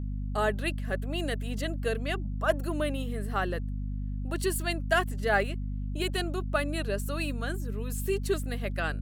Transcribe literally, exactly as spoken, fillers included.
آرڈرٕکۍ حتمی نتیجن کٔر مےٚ بدگمانی ہنٛز حالت۔ بہٕ چھس وۄنۍ تتھ جایہ ییٚتین بہٕ پننہ رسویی منٛز روزِتھٕے چھس نہٕ ہیکان۔